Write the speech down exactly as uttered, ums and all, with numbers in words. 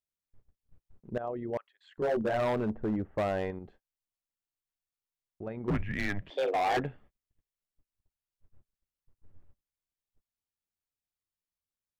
Now you want to scroll down until you find language and keyword.